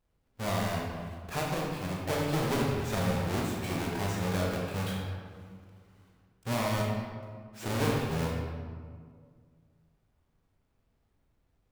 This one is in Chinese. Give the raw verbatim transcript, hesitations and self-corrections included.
那他在提关键问题上面，我一直觉得他是应该很清楚。那什么问题呢？